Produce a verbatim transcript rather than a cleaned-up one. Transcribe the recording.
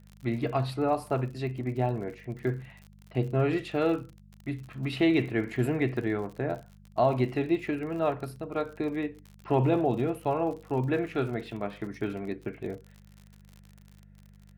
bilgi açlığı asla bitecek gibi gelmiyor. Çünkü teknoloji çağı bir, bir şey getiriyor, bir çözüm getiriyor ortaya. Ama getirdiği çözümün arkasında bıraktığı bir problem oluyor. Sonra o problemi çözmek için başka bir çözüm getiriliyor.